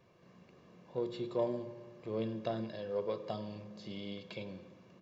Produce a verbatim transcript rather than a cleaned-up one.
Ho Chee Kong Joel Tan and Robert Tan Jee Keng